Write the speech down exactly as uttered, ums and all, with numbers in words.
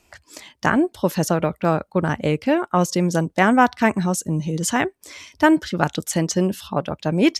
Dann Professor Doktor Gunnar Elke aus dem Sankt Bernward Krankenhaus in Hildesheim. Dann Privatdozentin Frau Doktor Med